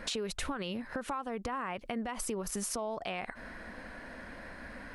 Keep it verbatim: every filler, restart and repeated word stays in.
She was twenty, her father died, and Bessie was his sole heir.